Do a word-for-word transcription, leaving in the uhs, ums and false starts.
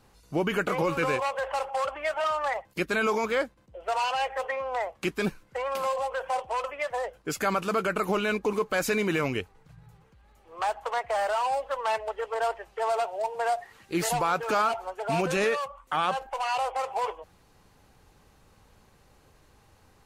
वो भी गटर खोलते थे? सर फोड़ दिए थे उन्होंने। कितने लोगों के? जमाना कदीम में कितने? तीन लोगों के सर फोड़ दिए थे। इसका मतलब है गटर खोलने उनको उनको पैसे नहीं मिले होंगे। मैं तुम्हें कह रहा हूँ कि मैं मुझे मेरा चिट्टे वाला खून मेरा इस मेरा बात का मुझे आप तुम्हारा सर फोड़ दूं।